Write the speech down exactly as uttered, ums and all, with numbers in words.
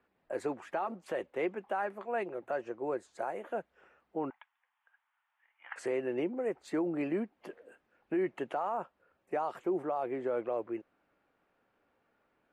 Eine Substanz hat, hebt einfach länger. Das ist ein gutes Zeichen. Und ich sehe ihn immer jetzt, junge Leute, Leute da. Die achte Auflage ist ja, glaube ich,